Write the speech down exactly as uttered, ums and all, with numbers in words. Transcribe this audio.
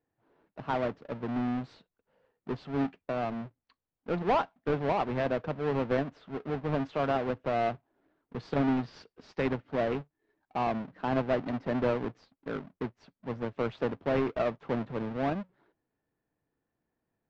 the highlights of the news this week. Um, there's a lot. There's a lot. We had a couple of events. We'll go ahead and start out with uh, with Sony's State of Play. Um, kind of like Nintendo, it's their, it's was their first State of Play of twenty twenty-one.